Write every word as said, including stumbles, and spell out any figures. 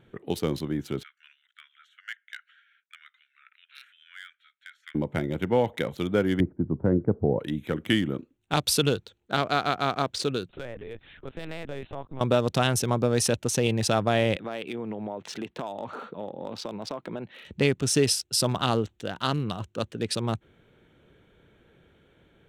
Och sen så visar det sig att man har åkt alldeles för mycket när man kommer. Och då får man ju inte till samma pengar tillbaka. Så det där är ju viktigt att tänka på i kalkylen. Absolut. A- a- a- absolut. Så är det ju. Och sen är det ju saker man behöver ta hänsyn. Man behöver ju sätta sig in i så här, vad är, vad är onormalt slitage och, och sådana saker. Men det är ju precis som allt annat. Att liksom att